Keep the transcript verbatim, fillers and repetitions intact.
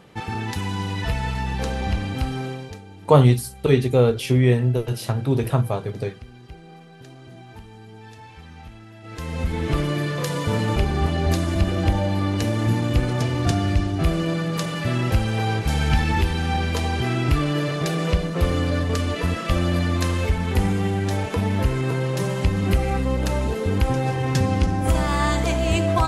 关于对这个球员的强度的看法，对不对？